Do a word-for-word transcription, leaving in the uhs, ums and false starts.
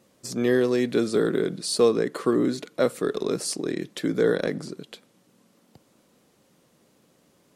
was nearly deserted, so they cruised effortlessly to their exit.